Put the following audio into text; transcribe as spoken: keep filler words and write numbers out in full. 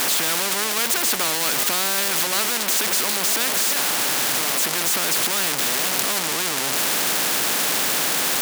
Yeah, well, well, that's about, what, five eleven, six, almost six? It's a good-sized plane. Unbelievable.